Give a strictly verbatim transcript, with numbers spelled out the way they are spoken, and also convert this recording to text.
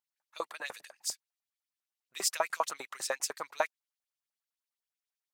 Open evidence. This dichotomy presents a complex